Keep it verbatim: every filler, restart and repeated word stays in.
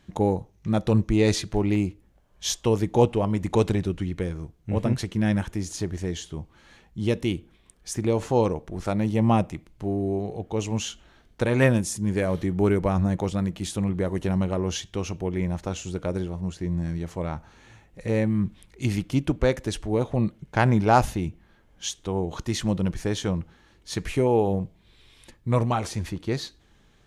να τον πιέσει πολύ στο δικό του αμυντικό τρίτο του γηπέδου, mm-hmm. όταν ξεκινάει να χτίζει τις επιθέσεις του. Γιατί στη Λεωφόρο που θα είναι γεμάτη, που ο κόσμος τρελαίνεται στην ιδέα ότι μπορεί ο Παναθηναϊκός να νικήσει τον Ολυμπιακό και να μεγαλώσει τόσο πολύ, να φτάσει στους δεκατρείς βαθμούς στην διαφορά. Ε, οι δικοί του παίκτες που έχουν κάνει λάθη στο χτίσιμο των επιθέσεων σε πιο normal συνθήκες,